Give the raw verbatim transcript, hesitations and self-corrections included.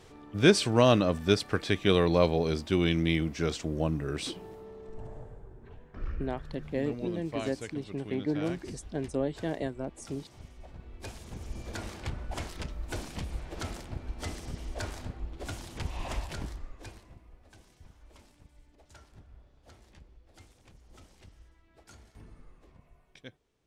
This run of this particular level is doing me just wonders. Nach der geltenden gesetzlichen Regelung ist ein solcher Ersatz nicht.